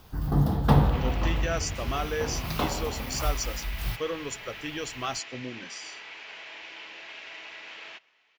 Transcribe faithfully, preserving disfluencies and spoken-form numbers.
Tortillas, tamales, guisos y salsas fueron los platillos más comunes.